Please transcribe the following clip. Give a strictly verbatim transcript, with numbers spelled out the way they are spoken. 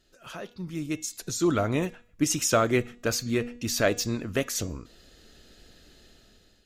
Halten wir jetzt so lange, bis ich sage, dass wir die Seiten wechseln.